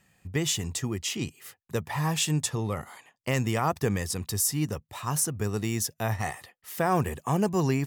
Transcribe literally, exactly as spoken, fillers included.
ambition to achieve, the passion to learn, and the optimism to see the possibilities ahead. Founded on a belief